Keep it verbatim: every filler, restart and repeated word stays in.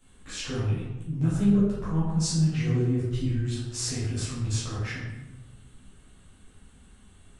Surely, nothing but the promptness and agility of Peters saved us from destruction.